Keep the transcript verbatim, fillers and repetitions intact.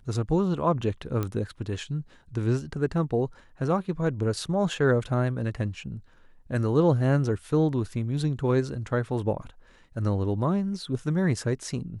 The supposed object of the expedition, the visit to the temple, has occupied but a small share of time and attention, and the little hands are filled with the amusing toys and trifles bought, and the little minds with the merry sights seen.